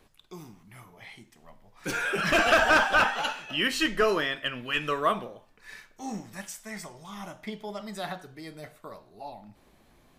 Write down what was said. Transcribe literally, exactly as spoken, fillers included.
Ooh, no, I hate the Rumble. You should go in and win the Rumble. Ooh, that's there's a lot of people. That means I have to be in there for a long